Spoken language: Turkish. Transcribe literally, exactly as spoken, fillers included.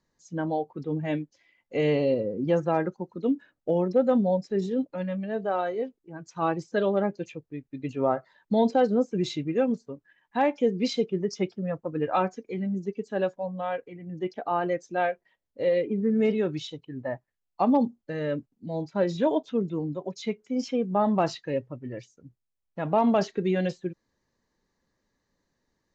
sinema okudum hem e, yazarlık okudum. Orada da montajın önemine dair yani tarihsel olarak da çok büyük bir gücü var. Montaj nasıl bir şey biliyor musun? Herkes bir şekilde çekim yapabilir. Artık elimizdeki telefonlar, elimizdeki aletler e, izin veriyor bir şekilde. Ama e, montajcı oturduğunda o çektiğin şeyi bambaşka yapabilirsin. Ya bambaşka bir yöne